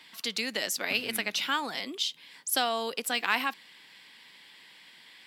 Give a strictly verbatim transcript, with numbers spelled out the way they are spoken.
to do this, right? Mm-hmm. It's like a challenge. So it's like I have